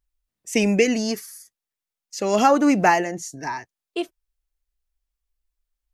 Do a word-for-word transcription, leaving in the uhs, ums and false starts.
same belief. So how do we balance that? If